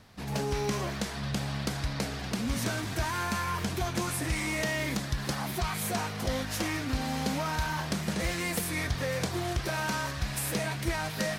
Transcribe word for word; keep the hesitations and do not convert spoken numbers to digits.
No jantar todos riem, a farsa continua. Ele se pergunta, será que a verdade